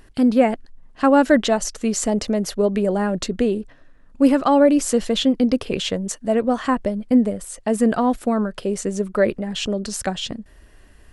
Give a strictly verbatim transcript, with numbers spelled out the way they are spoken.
And yet, however just these sentiments will be allowed to be, we have already sufficient indications that it will happen in this as in all former cases of great national discussion.